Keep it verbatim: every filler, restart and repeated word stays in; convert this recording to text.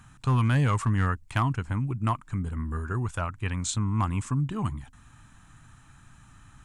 Ptolemaio, from your account of him, would not commit a murder without getting some money from doing it.